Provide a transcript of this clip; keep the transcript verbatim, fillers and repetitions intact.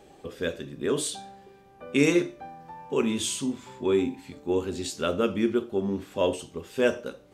profeta de Deus, e por isso foi, ficou registrado na Bíblia como um falso profeta.